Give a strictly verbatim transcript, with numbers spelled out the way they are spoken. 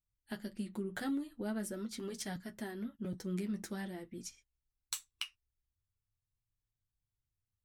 Akakiikuru kamwe waabazamu kimwe kyakataano nootunga emitwaro abiri.